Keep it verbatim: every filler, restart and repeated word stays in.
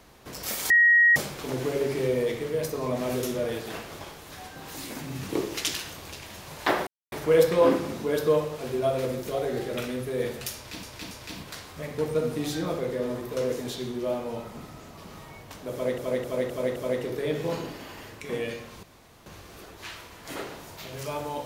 come quelle che, che vestono la maglia di Varese. Questo, questo al di là della vittoria, che chiaramente è importantissima perché è una vittoria che inseguivamo da parecchio, parecchio, parecchio, parecchio, parecchio tempo, che avevamo